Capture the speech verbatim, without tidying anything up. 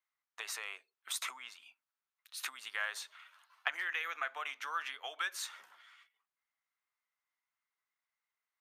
They say, it was too easy. It's too easy, guys. I'm here today with my buddy Georgie Obitz.